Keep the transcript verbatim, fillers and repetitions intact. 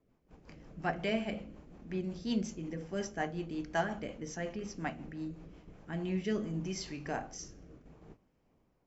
but there had been hints in the first study data that the cyclist might be unusual in these regards.